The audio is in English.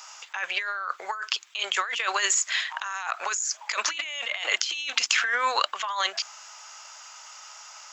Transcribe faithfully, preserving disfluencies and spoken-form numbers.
of your work in Georgia was uh, was completed and achieved through volunteering.